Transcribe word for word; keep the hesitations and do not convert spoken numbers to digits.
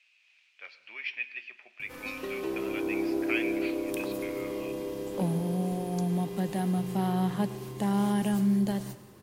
Das durchschnittliche Publikum dürfte allerdings kein geschultes Gehör haben. Om Padama Vahattaram Dat